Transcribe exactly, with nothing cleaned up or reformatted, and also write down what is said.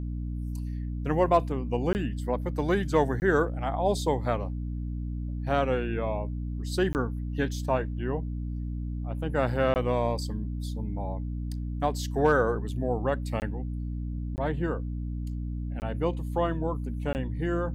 Then what about the, the leads? Well, I put the leads over here, and I also had a had a uh, receiver hitch type deal. I think I had uh, some some uh, not square, it was more rectangle right here, and I built a framework that came here